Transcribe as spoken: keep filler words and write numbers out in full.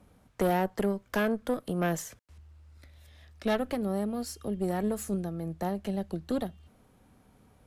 teatro, canto y más. Claro que no debemos olvidar lo fundamental que es la cultura.